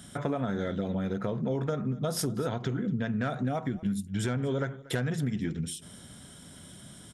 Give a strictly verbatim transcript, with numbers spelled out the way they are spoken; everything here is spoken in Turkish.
falan herhalde Almanya'da kaldın. Orada nasıldı hatırlıyor musun? Yani ne, ne yapıyordunuz? Düzenli olarak kendiniz mi gidiyordunuz?